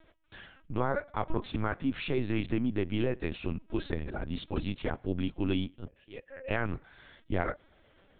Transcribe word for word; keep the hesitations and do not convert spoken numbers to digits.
Doar aproximativ șaizeci de mii de bilete sunt puse la dispoziția publicului în fiecare an, iar